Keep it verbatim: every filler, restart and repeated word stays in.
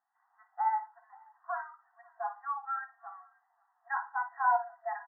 Just add some fruit with some yogurt, some nuts on top instead of